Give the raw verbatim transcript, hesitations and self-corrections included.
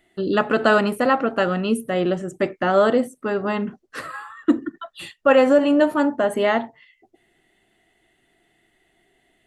La protagonista, la protagonista y los espectadores, pues bueno, por eso es lindo fantasear.